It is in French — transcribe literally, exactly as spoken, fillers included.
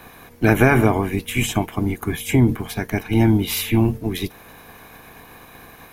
La veuve a revêtu son premier costume pour sa quatrième mission aux États-Unis.